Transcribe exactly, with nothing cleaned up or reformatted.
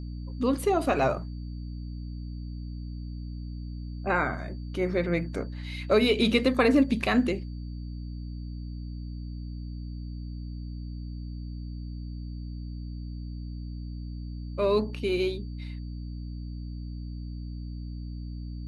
¿Dulce o salado? Ah, qué perfecto. Oye, ¿y qué te parece el picante? Ok.